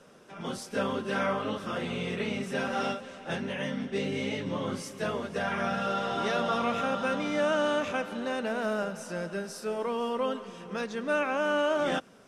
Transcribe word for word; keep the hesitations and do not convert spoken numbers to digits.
مستودع الخير زها أنعم به مستودعا. يا مرحبا يا حفلنا ساد السرور مجمعا.